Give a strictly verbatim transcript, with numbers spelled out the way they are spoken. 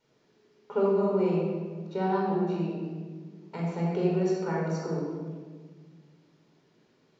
Clover Way Jalan Uji and Saint Gabriel's Primary School